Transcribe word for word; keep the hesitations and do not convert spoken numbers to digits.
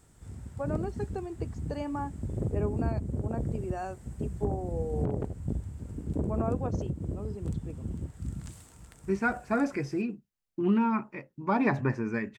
bueno, no exactamente extrema, pero una, una actividad tipo, bueno, algo así, no sé si me explico. Sí, sa- sabes que sí, una, eh, varias veces de hecho.